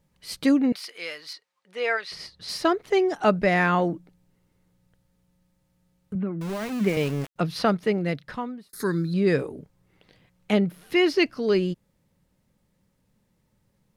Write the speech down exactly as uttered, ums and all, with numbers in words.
students is there's something about the writing of something that comes from you and physically